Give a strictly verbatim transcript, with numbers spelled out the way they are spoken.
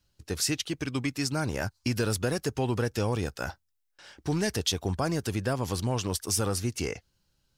всички придобити знания и да разберете по-добре теорията. Помнете, че компанията ви дава възможност за развитие.